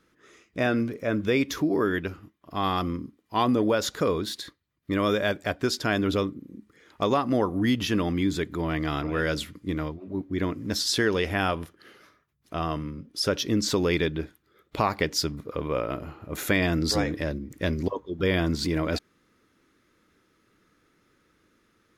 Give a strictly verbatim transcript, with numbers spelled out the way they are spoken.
And and they toured um, on the West Coast. You know, at, at this time, there was a, a lot more regional music going on, right. Whereas, you know, we, we don't necessarily have um, such insulated pockets of of, uh, of fans right. and, and, and local bands, you know, as